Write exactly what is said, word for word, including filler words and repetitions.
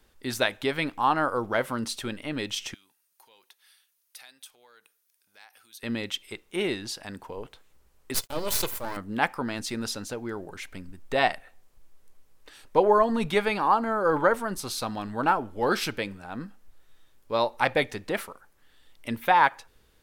is that giving honor or reverence to an image to, quote, tend toward that whose image it is, end quote, is almost a form of necromancy in the sense that we are worshiping the dead. But we're only giving honor or reverence to someone. We're not worshiping them. Well, I beg to differ. In fact,